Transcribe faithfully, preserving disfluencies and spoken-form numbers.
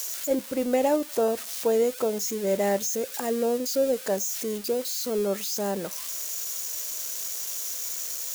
El primer autor puede considerarse Alonso de Castillo Solórzano.